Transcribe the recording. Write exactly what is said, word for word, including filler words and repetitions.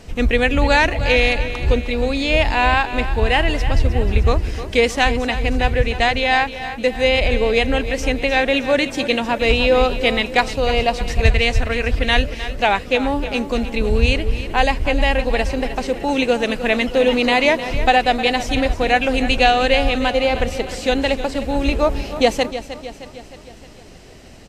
En primer lugar, eh, contribuye a mejorar el espacio público, que esa es una agenda prioritaria desde el gobierno del presidente Gabriel Boric y que nos ha pedido que en el caso de la Subsecretaría de Desarrollo Regional trabajemos en contribuir a la agenda de recuperación de espacios públicos, de mejoramiento de luminaria, para también así mejorar los indicadores en materia de percepción del espacio público y hacer que hacer que hacer que hacer que hacer